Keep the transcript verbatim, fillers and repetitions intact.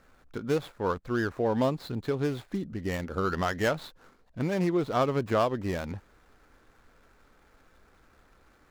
Did this for three or four months until his feet began to hurt him, I guess, and then he was out of a job again.